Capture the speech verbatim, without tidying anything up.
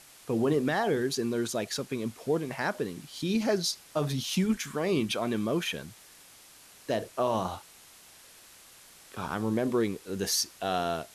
But when it matters and there's like something important happening, he has a huge range on emotion that, uh, God, I'm remembering this, uh,